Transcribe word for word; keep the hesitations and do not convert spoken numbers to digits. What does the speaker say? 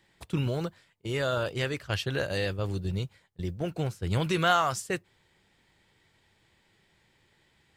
pour tout le monde. Et, euh, et avec Rachel, elle va vous donner les bons conseils. On démarre cette